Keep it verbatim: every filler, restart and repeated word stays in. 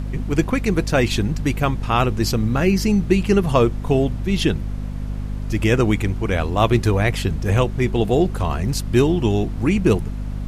with a quick invitation to become part of this amazing beacon of hope called Vision. Together we can put our love into action to help people of all kinds build or rebuild them.